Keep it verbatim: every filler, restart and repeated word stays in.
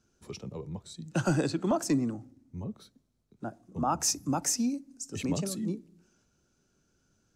Verstanden, aber Maxi? Du magst ihn, Nino. Maxi? Nein, Maxi, Maxi ist das ich Mädchen und nie.